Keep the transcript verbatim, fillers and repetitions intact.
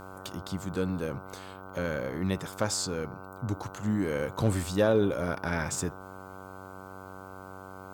et qui vous donne de, euh, une interface euh, beaucoup plus euh, conviviale euh, à cette